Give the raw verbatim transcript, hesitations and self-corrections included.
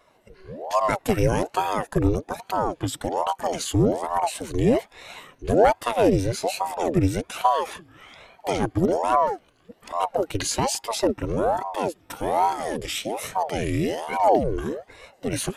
Des matériaux que nous nous portons parce que nous les connaissons, nous avons le souvenir de matérialiser ce souvenir, de les écrire, déjà pour nous-mêmes, mais pour qu'ils cessent tout simplement des traits, des chiffres, des rires, des mains, de les sauver.